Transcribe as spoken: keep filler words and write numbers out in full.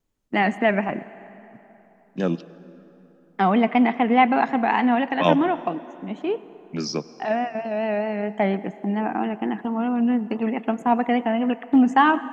لا بس لعبة حلوة. يلا. اقول لك انا اخر لعبة بقى، اخر بقى انا هقول لك انا اخر اه، مرة خالص، ماشي؟ بالظبط. آه طيب استنى بقى اقول لك انا اخر مرة، والناس بتجيب لي افلام صعبة كده، كان اجيب لك فيلم صعب.